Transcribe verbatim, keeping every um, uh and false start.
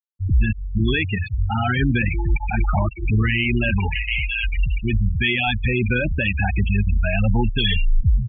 The slickest R M B across three levels, with V I P birthday packages available too.